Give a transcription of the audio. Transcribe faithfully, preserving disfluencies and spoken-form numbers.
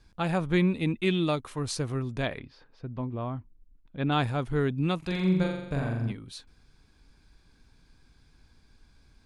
I have been in ill luck for several days, said Danglars, and I have heard nothing but bad news.